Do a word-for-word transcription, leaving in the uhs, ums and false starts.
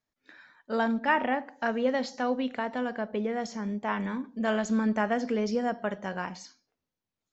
L'encàrrec havia d'estar ubicat a la capella de Santa Anna de l'esmentada església de Pertegàs.